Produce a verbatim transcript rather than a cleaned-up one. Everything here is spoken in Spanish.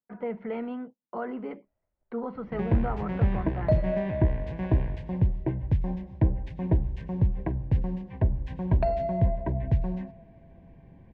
Por parte de Fleming, Olivet tuvo su segundo aborto espontáneo.